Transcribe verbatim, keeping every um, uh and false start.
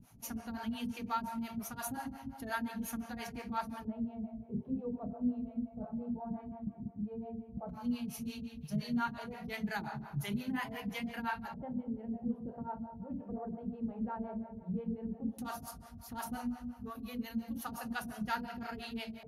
क्षमता नहीं है इसके पास में, प्रशासन चलाने की क्षमता इसके पास में नहीं है। इसकी जो पत्नी है, पत्नी कौन है, ये पत्नी है इसकी जलीना अलेक्जेंड्रा। जलीना अलेक्जेंड्रा अत्यंत निरंकुश तथा दुष्ट प्रवृत्ति की महिला है। ये निरंकुश शासन ये निरंकुश शासन का संचालन कर रही है।